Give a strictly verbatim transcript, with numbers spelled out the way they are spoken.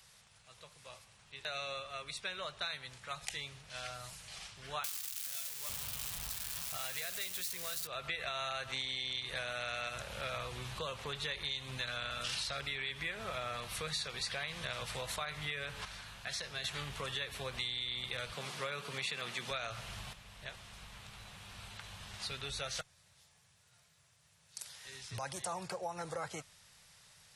I'll talk about it. Uh, uh, we spend a lot of time in crafting uh, what, uh, what uh, the other interesting ones to update are the uh, uh, we've got a project in uh, Saudi Arabia, uh, first of its kind, uh, for a five-year asset management project for the uh, Com Royal Commission of Jubail. Yep. So those are some. Bagi tahun keuangan berakhir